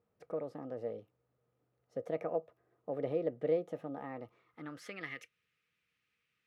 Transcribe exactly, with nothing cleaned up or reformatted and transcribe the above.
korrels aan de zee. Ze trekken op over de hele breedte van de aarde en omsingelen het